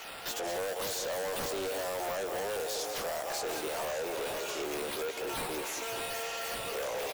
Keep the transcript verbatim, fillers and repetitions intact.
Mister Morris, I want to see how my voice tracks in behind the music and peace. You know,